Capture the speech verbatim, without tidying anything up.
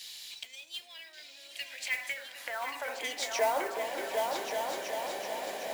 And then you want to remove the protective film from each drum. drum, drum, drum, drum, drum.